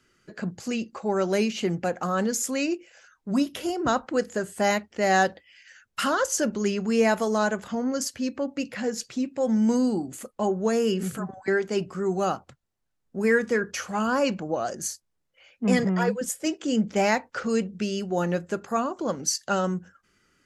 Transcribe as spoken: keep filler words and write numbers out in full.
a complete correlation, but honestly, we came up with the fact that possibly we have a lot of homeless people because people move away mm-hmm. from where they grew up, where their tribe was. Mm-hmm. And I was thinking that could be one of the problems. Um,